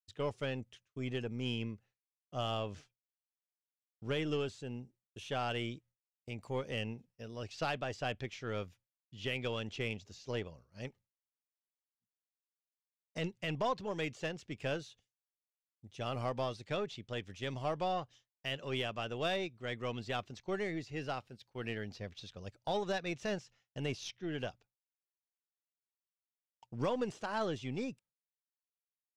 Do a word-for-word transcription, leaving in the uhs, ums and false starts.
his girlfriend tweeted a meme of Ray Lewis and Bisciotti in court, and, and like side by side picture of Django Unchained, the slave owner, right? And and Baltimore made sense because John Harbaugh is the coach. He played for Jim Harbaugh. And, oh, yeah, by the way, Greg Roman's the offense coordinator. He was his offense coordinator in San Francisco. Like, all of that made sense, and they screwed it up. Roman's style is unique.